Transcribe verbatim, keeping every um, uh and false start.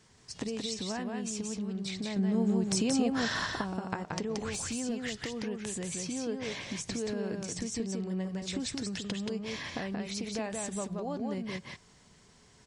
встреч с вами. Сегодня мы начинаем новую тему о трех силах. Что же это за силы? Действительно, мы иногда чувствуем, что мы не всегда свободны.